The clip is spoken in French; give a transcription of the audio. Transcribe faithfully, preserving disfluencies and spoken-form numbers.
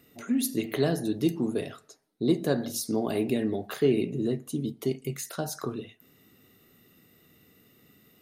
En plus des classes de découverte, l'établissement a également créé des activités extrascolaires.